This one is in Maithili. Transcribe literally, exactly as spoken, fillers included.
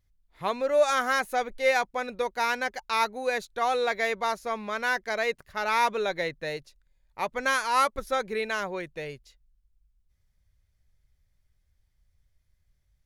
हमरो अहाँ सभकेँ अपन दोकानक आगू स्टॉल लगयबासँ मना करैत खराब लगैत अछि। अपना आपसँ घृणा होइत अछि।